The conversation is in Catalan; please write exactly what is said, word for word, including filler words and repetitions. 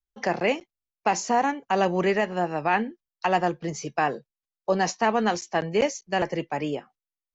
carrer passaren a la vorera de davant a la del principal, on estaven els tenders de la triperia.